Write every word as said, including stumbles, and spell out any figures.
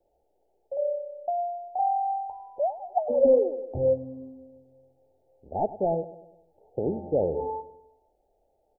That's right, three days.